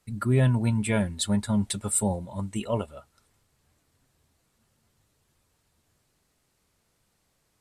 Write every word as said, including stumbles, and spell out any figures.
Gwion Wyn Jones went on to perform on The Oliver!